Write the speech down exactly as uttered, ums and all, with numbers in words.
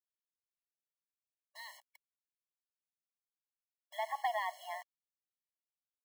แล้วถ้าไปร้านเนี้ย